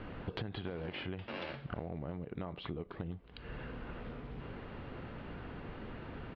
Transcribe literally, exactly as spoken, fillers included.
attend to that actually. I want my knobs to look clean.